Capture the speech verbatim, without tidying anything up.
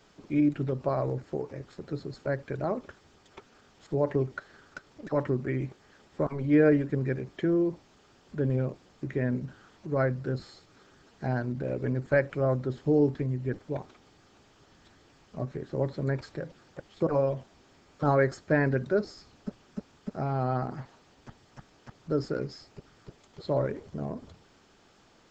e to the power of four x. So this is factored out. So what will what will be from here? You can get it two. Then you you can write this, and uh, when you factor out this whole thing, you get one. Okay, so what's the next step? So now expanded this. Uh, this is sorry no.